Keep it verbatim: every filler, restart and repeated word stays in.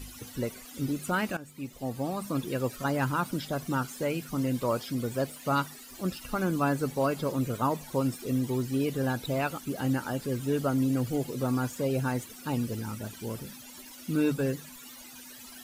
Blick in die Zeit, als die Provence und ihre freie Hafenstadt Marseille von den Deutschen besetzt war und tonnenweise Beute und Raubkunst in Gosier de la Terre, wie eine alte Silbermine hoch über Marseille heißt, eingelagert wurde. Möbel,